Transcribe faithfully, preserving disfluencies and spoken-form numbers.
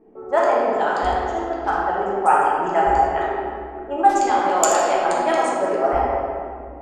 Già nell'esame c'è importante avere quasi guida bene. Immaginate ora che al piano superiore